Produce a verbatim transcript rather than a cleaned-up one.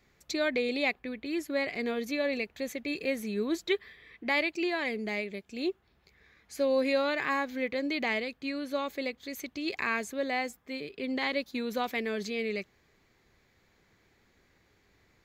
your daily activities where energy or electricity is used directly or indirectly. So here I have written the direct use of electricity as well as the indirect use of energy and electricity.